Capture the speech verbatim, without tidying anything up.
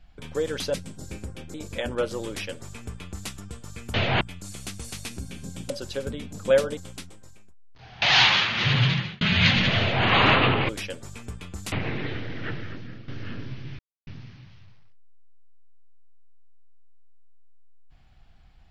greater sensitivity and resolution. Sensitivity, clarity, resolution.